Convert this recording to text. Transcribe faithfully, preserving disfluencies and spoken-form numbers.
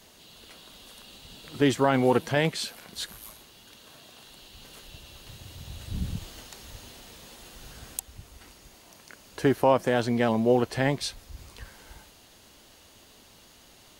these rainwater tanks. It's two five thousand gallon water tanks.